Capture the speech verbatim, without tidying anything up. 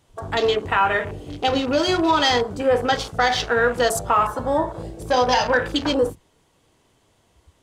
onion powder. And we really want to do as much fresh herbs as possible so that we're keeping the